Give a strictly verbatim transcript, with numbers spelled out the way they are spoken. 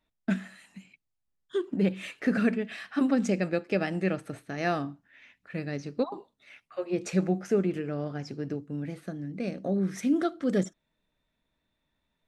네. 그거를 한 번 제가 몇 개 만들었었어요. 그래 가지고 거기에 제 목소리를 넣어 가지고 녹음을 했었는데 어우 생각보다 잘